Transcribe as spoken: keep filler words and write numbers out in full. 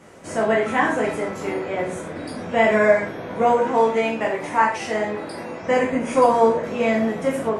So what it translates into is better road holding, better traction, better control in difficult